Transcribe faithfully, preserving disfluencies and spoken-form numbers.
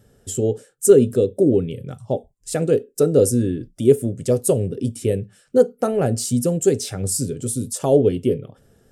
说这一个过年啊，相对真的是跌幅比较重的一天。那当然其中最强势的就是超微电脑。